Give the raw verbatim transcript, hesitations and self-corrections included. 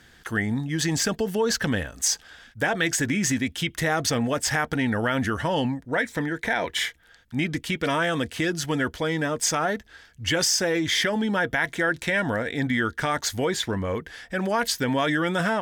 screen using simple voice commands. That makes it easy to keep tabs on what's happening around your home right from your couch. Need to keep an eye on the kids when they're playing outside? Just say, "Show me my backyard camera" into your Cox Voice remote and watch them while you're in the house.